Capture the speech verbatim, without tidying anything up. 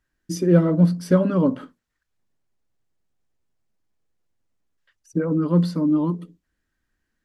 C'est c'est en Europe. C'est en Europe, c'est en Europe.